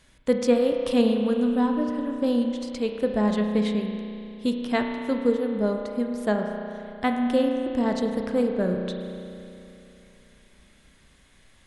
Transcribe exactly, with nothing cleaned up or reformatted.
The day came when the rabbit had arranged to take the badger fishing. He kept the wooden boat himself and gave the badger the clay boat.